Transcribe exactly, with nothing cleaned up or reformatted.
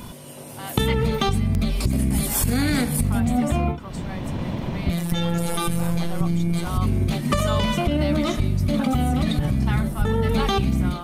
Uh, second reason is that they have mm. crisis at the crossroads in their career and they want to talk about what their options are, resolve some of their issues, perhaps uh, clarify what their values are.